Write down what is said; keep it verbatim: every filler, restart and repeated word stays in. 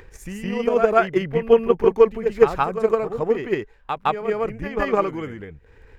CEO দ্বারা এই বিপন্ন প্রকল্পটিকে সাহায্য করার খবর পেয়ে আপনি আমার দিনটাই ভালো করে দিলেন।